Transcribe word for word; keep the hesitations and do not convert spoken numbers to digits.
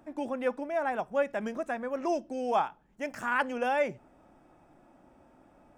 กูคนเดียวกูไม่อะไรหรอกเว้ยแต่มึงเข้าใจไหมว่าลูกกูอ่ะยังคานอยู่เลย